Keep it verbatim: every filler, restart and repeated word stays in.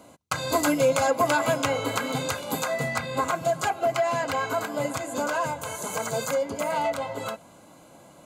ومنينا أبو محمد محمد سمجانا الله يسلمك محمد سمجانا